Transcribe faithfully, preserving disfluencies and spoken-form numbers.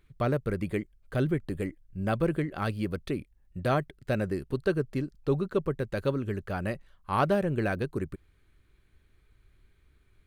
பல பிரதிகள், கல்வெட்டுகள், நபர்கள் ஆகியவற்றை டாட் தனது புத்தகத்தில் தொகுக்கப்பட்ட தகவல்களுக்கான ஆதாரங்களாக குறிப்பிட்டார்.